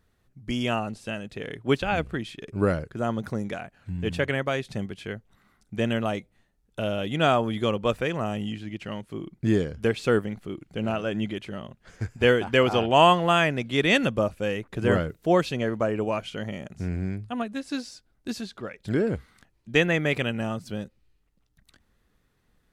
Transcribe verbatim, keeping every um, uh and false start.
beyond sanitary, which I appreciate. Right. Because I'm a clean guy. Mm-hmm. They're checking everybody's temperature. Then they're like, uh, you know how when you go to a buffet line, you usually get your own food. Yeah. They're serving food. They're not letting you get your own. There there was a long line to get in the buffet because they're right. forcing everybody to wash their hands. Mm-hmm. I'm like, this is this is great. Yeah. Then they make an announcement.